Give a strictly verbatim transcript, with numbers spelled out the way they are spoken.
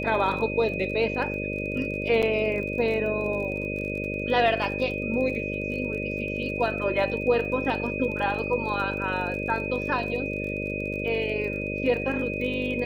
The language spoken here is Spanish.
trabajo pues de pesas, eh, pero la verdad que muy difícil, muy difícil cuando ya tu cuerpo se ha acostumbrado como a, a tantos años, eh, ciertas rutinas,